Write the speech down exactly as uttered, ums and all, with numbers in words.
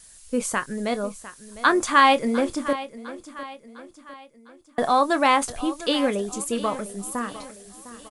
who sat in the middle, untied and lifted the and all the rest peeped eagerly to see what was inside.